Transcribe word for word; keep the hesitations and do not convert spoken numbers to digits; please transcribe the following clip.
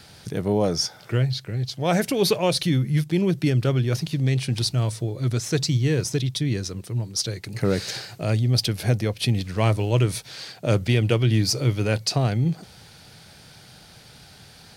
it ever was. Great, great. Well, I have to also ask you, you've been with B M W, I think you've mentioned just now, for over thirty years, thirty-two years, if I'm not mistaken. Correct. Uh, you must have had the opportunity to drive a lot of uh, B M Ws over that time.